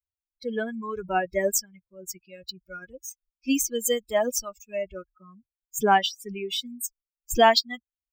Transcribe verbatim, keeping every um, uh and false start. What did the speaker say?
To learn more about Dell SonicWall security products, please visit dell software dot com slash solutions slash net